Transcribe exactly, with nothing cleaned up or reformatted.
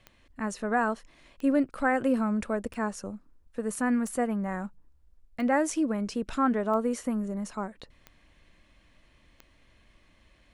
As for Ralph, he went quietly home toward the castle, for the sun was setting now, and as he went he pondered all these things in his heart.